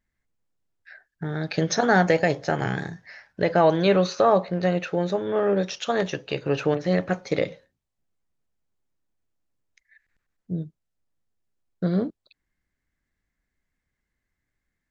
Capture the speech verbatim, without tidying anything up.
아, 괜찮아. 내가 있잖아. 내가 언니로서 굉장히 좋은 선물을 추천해 줄게. 그리고 좋은 생일 파티를. 응? 응?